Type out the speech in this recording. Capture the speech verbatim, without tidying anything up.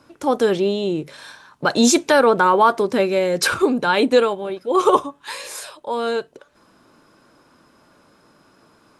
캐릭터들이 막 이십 대로 나와도 되게 좀 나이 들어 보이고, 어,